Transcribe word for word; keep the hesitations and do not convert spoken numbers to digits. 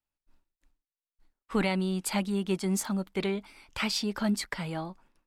후람이 자기에게 준 성읍들을 다시 건축하여